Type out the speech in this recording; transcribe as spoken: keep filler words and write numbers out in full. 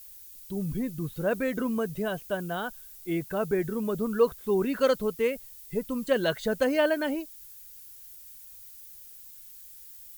तुम्ही दुसऱ्या बेडरूममध्ये असताना एका बेडरूममधून लोक चोरी करत होते हे तुमच्या लक्षातही आलं नाही?